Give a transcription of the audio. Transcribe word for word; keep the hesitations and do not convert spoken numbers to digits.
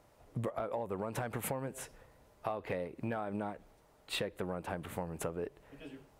Oh, the runtime performance? Okay, no, I've not checked the runtime performance of it. Because you're